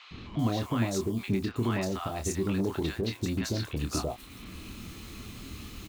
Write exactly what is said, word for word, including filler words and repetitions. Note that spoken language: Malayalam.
മോശമായതും നിരുത്തമായതും സാഹചര്യങ്ങളെക്കുറിച്ച് ചിന്തിക്കാൻ ശ്രമിക്കുക.